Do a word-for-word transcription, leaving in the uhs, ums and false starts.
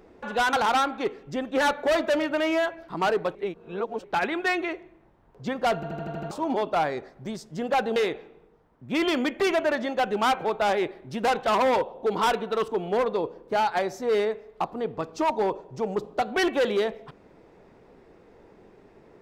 गाना हराम की, जिनके यहाँ कोई तमीज नहीं है, हमारे बच्चे इन लोगों को तालीम देंगे? जिनका मासूम होता है, जिनका दिमाग गीली मिट्टी की तरह जिनका दिमाग होता है, जिधर चाहो कुम्हार की तरह उसको मोड़ दो, क्या ऐसे अपने बच्चों को जो मुस्तकबिल के लिए